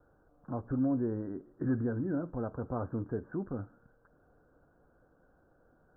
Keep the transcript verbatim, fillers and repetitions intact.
Alors tout le monde est, est le bienvenu hein, pour la préparation de cette soupe.